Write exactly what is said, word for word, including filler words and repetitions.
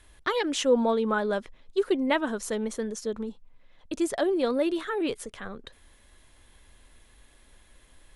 I am sure, Molly, my love, you could never have so misunderstood me. It is only on Lady Harriet's account.